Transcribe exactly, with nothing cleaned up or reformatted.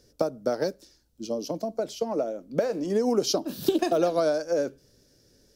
Pat Barrett, j'entends pas le chant là. Ben, il est où le chant? Alors, euh, euh,